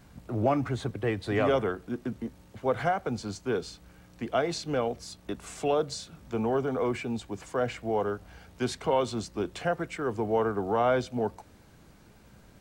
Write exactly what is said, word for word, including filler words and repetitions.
One precipitates the, the other. other. It, it, what happens is this. The ice melts, it floods the northern oceans with fresh water. This causes the temperature of the water to rise more